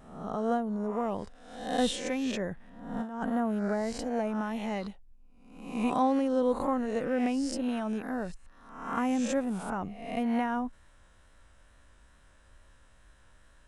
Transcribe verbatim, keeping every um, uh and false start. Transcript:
alone in the world, a stranger, not knowing where to lay my head. The only little corner that remains to me on the earth, I am driven from, and now